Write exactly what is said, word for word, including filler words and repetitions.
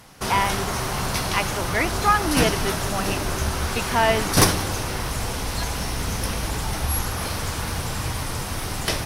And I feel very strongly at this point because